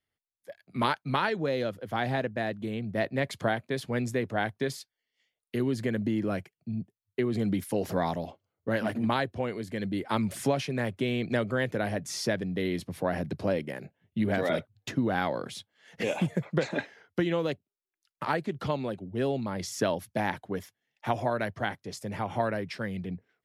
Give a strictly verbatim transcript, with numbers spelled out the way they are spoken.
my my way of, if I had a bad game, that next practice, Wednesday practice, it was going to be like, it was going to be full throttle, right? Like my point was going to be, I'm flushing that game. Now, granted, I had seven days before I had to play again. You have right. like two hours. Yeah. but, but, you know, like I could come like will myself back with how hard I practiced and how hard I trained and